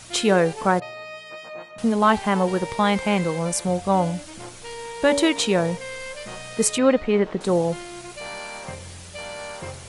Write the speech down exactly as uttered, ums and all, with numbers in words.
Chio cried, taking a light hammer with a pliant handle on a small gong. Bertuccio. The steward appeared at the door.